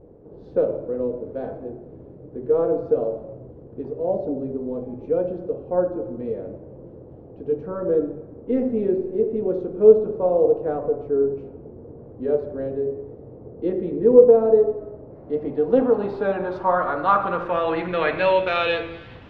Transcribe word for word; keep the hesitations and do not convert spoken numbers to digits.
set up right off the bat. That, that God himself is ultimately the one who judges the heart of man to determine if he is if he was supposed to follow the Catholic Church, yes, granted, if he knew about it, if he deliberately said in his heart, I'm not going to follow even though I know about it,